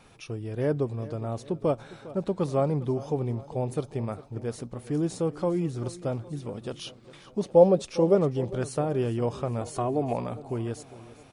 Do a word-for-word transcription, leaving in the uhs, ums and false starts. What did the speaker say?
je redovno da nastupa na takozvanim duhovnim koncertima, gde se profilisao kao izvrstan izvođač. Uz pomoć čuvenog impresarija Johana Salomona, koji je